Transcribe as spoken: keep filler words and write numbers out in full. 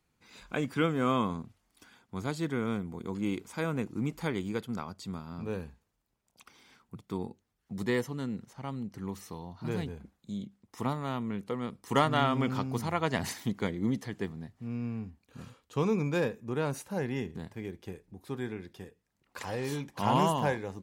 아니 그러면 뭐 사실은 뭐 여기 사연에 음이탈 얘기가 좀 나왔지만 네. 우리 또 무대에 서는 사람들로서 항상 네네. 이 불안함을 떨면 불안함을 음. 갖고 살아가지 않습니까? 음이탈 때문에. 음. 네. 저는 근데 노래하는 스타일이 네. 되게 이렇게 목소리를 이렇게 갈 가는 아. 스타일이라서